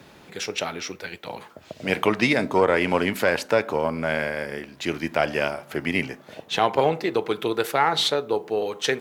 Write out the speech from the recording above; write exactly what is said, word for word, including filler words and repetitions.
sociali sul territorio. Mercoledì ancora Imoli in festa con eh, il Giro d'Italia femminile. Siamo pronti dopo il Tour de France, dopo